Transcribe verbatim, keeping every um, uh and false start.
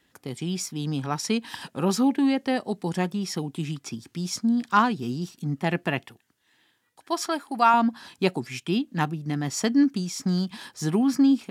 kteří svými hlasy rozhodujete o pořadí soutěžících písní a jejich interpretů. K poslechu vám, jako vždy, nabídneme sedm písní z různých